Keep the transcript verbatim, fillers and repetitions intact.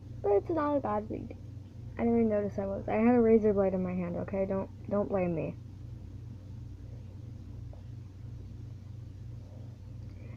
but it's not a bad read. I didn't even notice I was. I had a razor blade in my hand, okay? Don't don't blame me.